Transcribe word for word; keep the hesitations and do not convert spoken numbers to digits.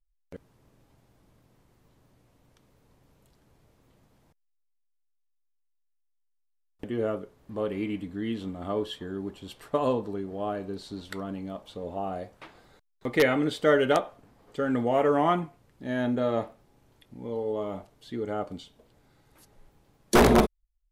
I do have about eighty degrees in the house here, which is probably why this is running up so high. Okay, I'm going to start it up, turn the water on, and uh, we'll uh, see what happens.